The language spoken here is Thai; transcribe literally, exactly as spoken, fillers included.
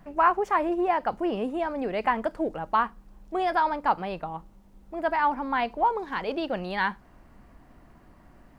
ว่าผู้ชายที่เฮี้ยกับผู้หญิงที่เฮี้ยมันอยู่ด้วยกันก็ถูกแล้วปะมึงจะเอามันกลับมาอีกเหรอมึงจะไปเอาทำไมกูว่ามึงหาได้ดีกว่านี้นะ